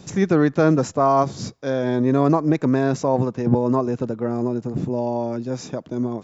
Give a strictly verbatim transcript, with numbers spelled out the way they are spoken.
Just need to return the stuffs and, you know, not make a mess all over the table, not litter the ground, not litter the floor. Just help them out.